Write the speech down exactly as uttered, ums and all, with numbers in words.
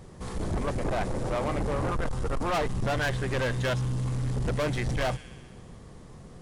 I'm looking back, so I want to go a little bit to the right, so I'm actually going to adjust the bungee strap